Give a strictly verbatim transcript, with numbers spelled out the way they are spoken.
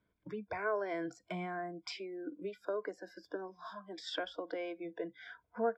rebalance and to refocus if it's been a long and stressful day, if you've been working